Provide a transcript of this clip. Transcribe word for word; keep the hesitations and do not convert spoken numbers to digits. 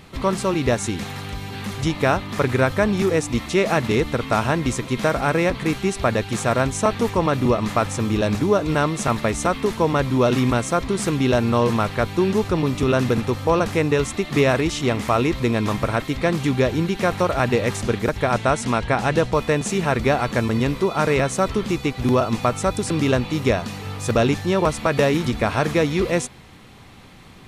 konsolidasi. Jika pergerakan U S D C A D tertahan di sekitar area kritis pada kisaran satu koma dua empat sembilan dua enam sampai satu koma dua lima satu sembilan nol, maka tunggu kemunculan bentuk pola candlestick bearish yang valid dengan memperhatikan juga indikator A D X bergerak ke atas, maka ada potensi harga akan menyentuh area satu titik dua empat satu sembilan tiga. Sebaliknya waspadai jika harga U S